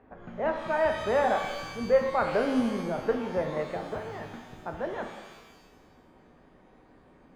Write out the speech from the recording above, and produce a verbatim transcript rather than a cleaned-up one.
Essa é fera. Um beijo pra Dani, a Dani Werneck. A Dani, a Dani é